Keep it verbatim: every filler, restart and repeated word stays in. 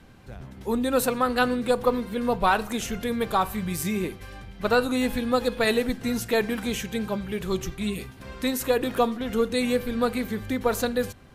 उन दिनों सलमान खान उनकी अपकमिंग फिल्म भारत की शूटिंग में काफी बिजी है। बता दूं कि ये फिल्म के पहले भी तीन स्केड्यूल की शूटिंग कंप्लीट हो चुकी है। तीन स्केड्यूल कंप्लीट होते ही ये फिल्म की फिफ्टी परसेंटेज